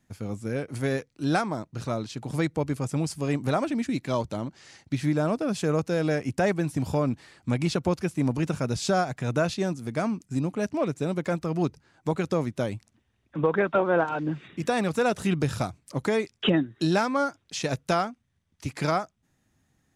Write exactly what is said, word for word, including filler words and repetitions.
הספר הזה, ולמה בכלל שכוכבי פופ יפרסמו ספרים, ולמה שמישהו יקרא אותם, בשביל לענות על השאלות האלה, איתי בן שמחון, מגיש הפודקאסטים הברית החדשה, הקרדשיאנס, וגם זינוק לאתמול, אצלנו בכאן תרבות. בוקר טוב, איתי. בוקר טוב אלעד. איתי, אני רוצה להתחיל בך, אוקיי? כן. למה שאתה תקרא